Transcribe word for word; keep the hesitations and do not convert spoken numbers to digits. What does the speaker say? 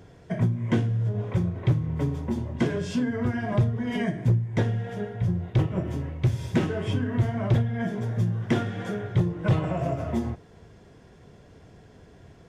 Just you and me. Just you and me.